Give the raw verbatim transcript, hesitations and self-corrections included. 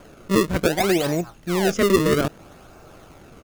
ลิงผสมกะหรี่อันนี้นี่ไม่ใช่ลิงเลยเนาะ